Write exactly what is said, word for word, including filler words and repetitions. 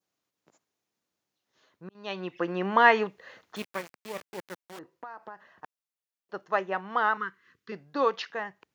Меня не понимают, типа, это твой папа, это твоя мама, ты дочка.